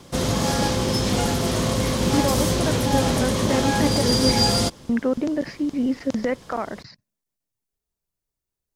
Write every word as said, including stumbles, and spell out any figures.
Including the series Z cards.